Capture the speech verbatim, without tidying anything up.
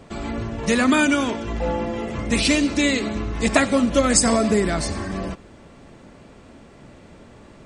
De la mano de gente que está con todas esas banderas.